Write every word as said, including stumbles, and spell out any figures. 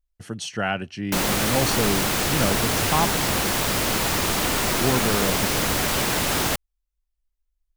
different strategy, and also, you know, the top order of the